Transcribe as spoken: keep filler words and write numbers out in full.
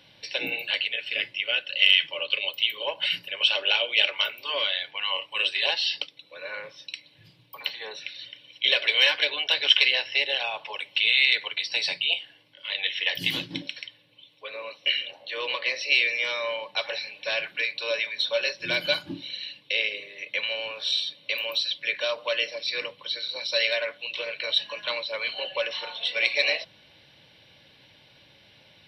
Están aquí en el Finactivat eh, por otro motivo. Tenemos a Blau y Armando. Eh, bueno, buenos días. Buenas. Buenos días. Y la primera pregunta que os quería hacer era ¿por qué, por qué estáis aquí en el Finactivat? Bueno, yo, Mackenzie, he venido a presentar el proyecto de audiovisuales de LACA. Eh, hemos, hemos explicado cuáles han sido los procesos hasta llegar al punto en el que nos encontramos ahora mismo, cuáles fueron sus orígenes.